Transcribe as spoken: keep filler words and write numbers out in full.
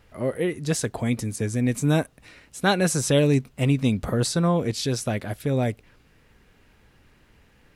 or it, just acquaintances. And it's not, it's not necessarily anything personal. It's just like, I feel like